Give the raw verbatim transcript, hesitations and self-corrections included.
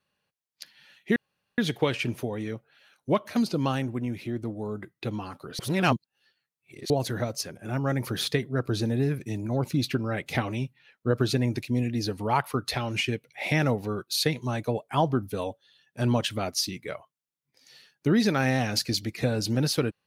Here, here's a question for you. What comes to mind when you hear the word democracy? You know, it's Walter Hudson, and I'm running for state representative in northeastern Wright County, representing the communities of Rockford Township, Hanover, Saint Michael, Albertville, and much of Otsego. The reason I ask is because Minnesota